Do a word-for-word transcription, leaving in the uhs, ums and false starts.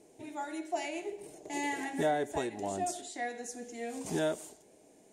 We've already played, and I'm very yeah, I excited played to once. Show, share this with you. Yep.